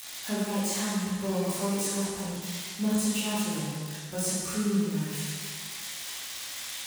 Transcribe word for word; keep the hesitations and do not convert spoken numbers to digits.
Her right hand bore for its weapon not a javelin, but a pruning knife.